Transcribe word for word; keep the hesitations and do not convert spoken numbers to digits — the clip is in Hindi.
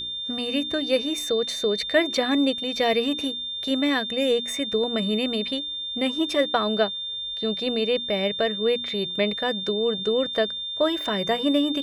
मेरी तो यही सोच सोचकर जान निकली जा रही थी कि मैं अगले एक से दो महीने में भी नहीं चल पाऊंगा, क्योंकि मेरे पैर पर हुए ट्रीटमेंट का दूर दूर तक कोई फायदा ही नहीं दिखा।